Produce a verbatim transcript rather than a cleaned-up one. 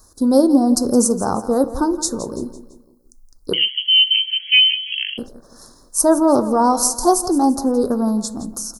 He made known to Isabel very punctually several of Ralph's testamentary arrangements.